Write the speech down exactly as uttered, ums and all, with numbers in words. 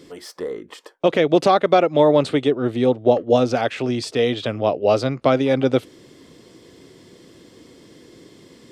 staged. Okay, we'll talk about it more once we get revealed what was actually staged and what wasn't by the end of the